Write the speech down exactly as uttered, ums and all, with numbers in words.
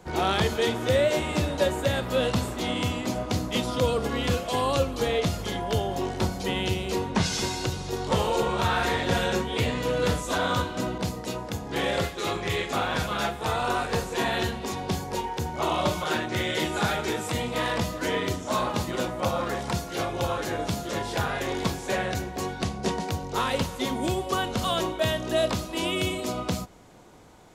I may sail the seven seas, the shore will always be home to me. Oh, island in the sun, built to me by my father's hand. All my days I will sing and praise of your forest, your waters, your shining sand. I see woman on bended knee.